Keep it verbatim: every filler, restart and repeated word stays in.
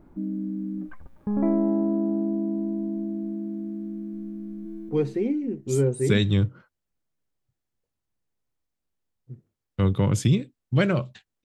Pues sí, pues sí. Seño. ¿Cómo, cómo? ¿Sí? Bueno,